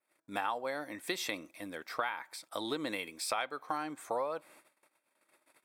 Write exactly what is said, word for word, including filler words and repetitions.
malware, and phishing in their tracks, eliminating cybercrime, fraud,